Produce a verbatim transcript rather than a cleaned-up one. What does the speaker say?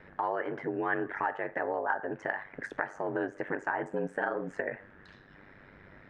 all into one project that will allow them to express all those different sides of themselves? Or